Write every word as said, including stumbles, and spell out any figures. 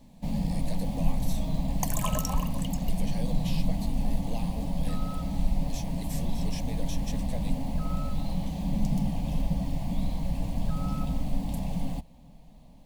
Ik had een baard. Die was helemaal zwart en blauw. En dus ik vroeg 's middags, ik zeg, kan ik...